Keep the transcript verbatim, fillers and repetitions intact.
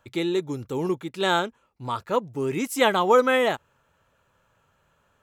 केल्ले गुंतवणूकींतल्यान म्हाका बरीच येणावळ मेळ्ळ्या.